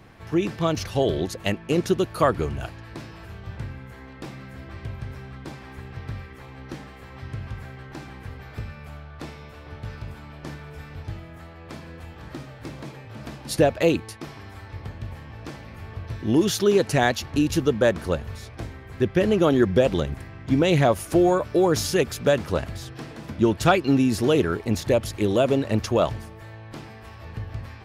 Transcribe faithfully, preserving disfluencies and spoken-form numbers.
pre-punched holes and into the cargo nut. Step eight. Loosely attach each of the bed clamps. Depending on your bed length, you may have four or six bed clamps. You'll tighten these later in steps eleven and twelve.